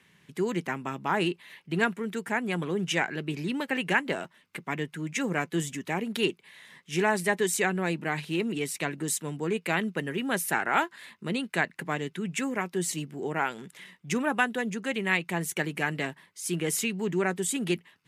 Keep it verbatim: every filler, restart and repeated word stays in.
Itu ditambah baik dengan peruntukan yang melonjak lebih lima kali ganda kepada tujuh ratus juta ringgit. Jelas Datuk Seri Anwar Ibrahim, ia sekaligus membolehkan penerima SARA meningkat kepada tujuh ratus ribu orang. Jumlah bantuan juga dinaikkan sekali ganda sehingga seribu dua ratus ringgit